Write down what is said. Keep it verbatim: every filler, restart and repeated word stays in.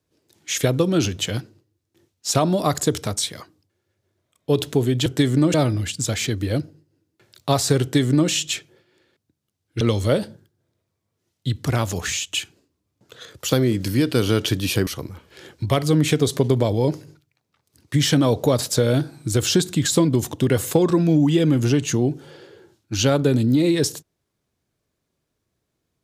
Świadome życie, samoakceptacja, odpowiedzialność za siebie, asertywność, żelowe i prawość. Przynajmniej dwie te rzeczy dzisiaj ruszone. Bardzo mi się to spodobało. Piszę na okładce, ze wszystkich sądów, które formułujemy w życiu, żaden nie jest